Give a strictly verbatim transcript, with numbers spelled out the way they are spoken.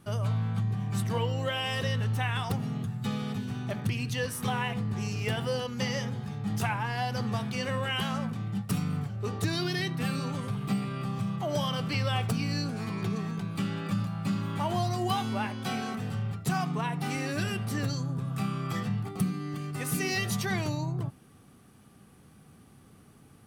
stroll right into town and be just like the other men, tired of mucking around. Oh, do what it do, I wanna be like you, I wanna walk like you, talk like you too. You see, it's true.